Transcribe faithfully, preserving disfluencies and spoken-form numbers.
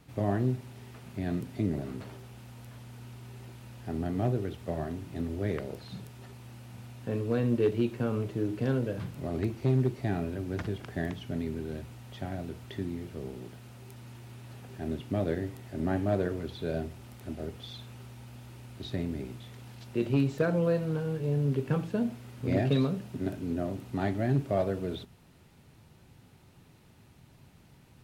born in England, and my mother was born in Wales. And when did he come to Canada? Well, he came to Canada with his parents when he was a child of two years old. And his mother, and my mother was uh, about the same age. Did he settle in uh, in Tecumseh when yes. he came out? No, no, my grandfather was